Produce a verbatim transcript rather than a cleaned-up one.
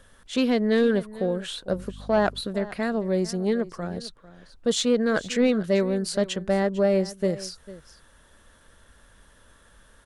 She had known, of course, of the collapse of their cattle-raising enterprise, but she had not dreamed they were in such a bad way as this.